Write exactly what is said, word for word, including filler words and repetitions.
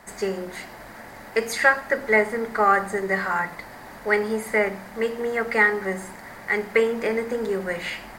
change. It struck the pleasant chords in the heart when he said, "Make me your canvas and paint anything you wish.